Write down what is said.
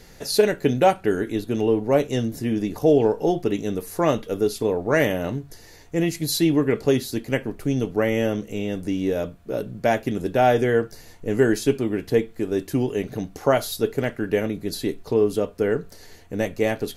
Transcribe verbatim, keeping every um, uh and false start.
The center conductor is going to load right in through the hole or opening in the front of this little RAM. And as you can see, we're going to place the connector between the RAM and the uh, uh, back end of the die there. And very simply, we're going to take the tool and compress the connector down. You can see it close up there. And that gap is